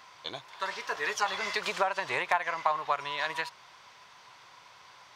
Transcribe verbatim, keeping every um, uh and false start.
हैन तर गीत त धेरै चलेको नि त्यो गीतबाट चाहिँ धेरै कार्यक्रम पाउनु पर्ने अनि चाहिँ